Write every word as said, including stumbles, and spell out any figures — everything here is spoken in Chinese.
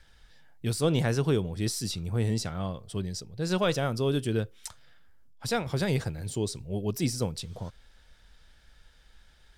有时候你还是会有某些事情，你会很想要说点什么，但是后来想想之后就觉得，好像好像也很难说什么。我我自己是这种情况。